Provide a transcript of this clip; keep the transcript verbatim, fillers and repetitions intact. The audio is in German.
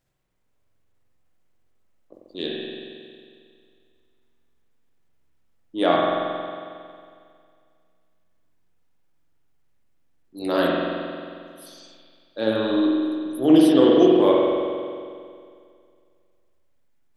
Okay. Ja. Nein. Ähm, wohne ich in Europa?